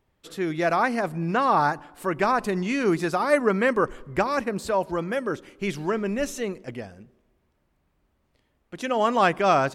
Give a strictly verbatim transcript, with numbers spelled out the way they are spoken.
two, yet I have not forgotten you. He says, I remember. God himself remembers. He's reminiscing again. But you know, unlike us,